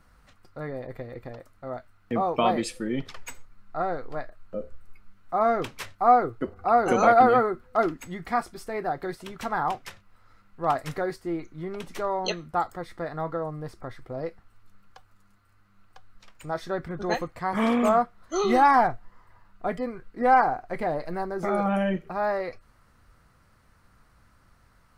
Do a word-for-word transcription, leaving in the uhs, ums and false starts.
Okay, okay, okay. Alright. Oh, Barbie's wait. free. Oh, wait. Oh. Oh, oh, oh, oh, oh, oh, oh, you Casper, stay there. Ghosty, you come out. Right, and Ghosty, you need to go on yep. that pressure plate, and I'll go on this pressure plate. And that should open a door okay. for Casper. Yeah! I didn't, yeah, okay, and then there's a, Hi. Hey.